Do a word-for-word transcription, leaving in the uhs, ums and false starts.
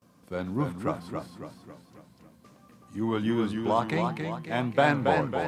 Then roof trusses. You will use blocking and band board.